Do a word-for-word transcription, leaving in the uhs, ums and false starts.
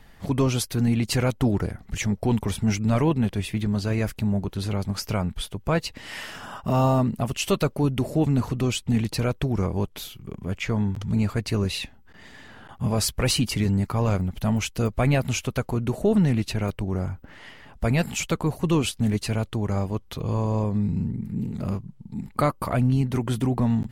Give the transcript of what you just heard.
художественной литературы. Причем конкурс международный, то есть, видимо, заявки могут из разных стран поступать. А, а вот что такое духовная художественная литература? Вот о чем мне хотелось вас спросить, Ирина Николаевна, потому что понятно, что такое духовная литература, понятно, что такое художественная литература, а вот э, как они друг с другом